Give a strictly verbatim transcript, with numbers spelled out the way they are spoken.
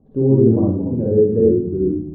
story of my, you know, the, the,